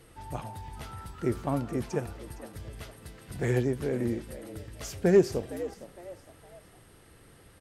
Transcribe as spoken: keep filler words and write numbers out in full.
Wow, they found it uh, very, very special.